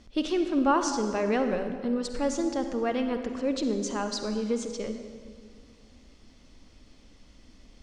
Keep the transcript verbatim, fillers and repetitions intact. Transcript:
He came from Boston by railroad and was present at the wedding at the clergyman's house where he visited.